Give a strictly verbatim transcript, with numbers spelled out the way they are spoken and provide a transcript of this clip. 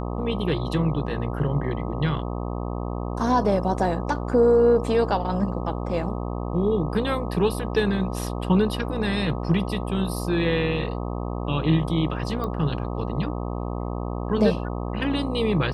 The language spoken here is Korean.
코미디가 이 정도 되는 그런 비율이군요. 아, 네, 맞아요. 딱 그 비유가 맞는 것 같아요. 오, 그냥 들었을 때는 저는 최근에 브리짓 존스의 어, 일기 마지막 편을 봤거든요. 그런데 네. 헬렌님이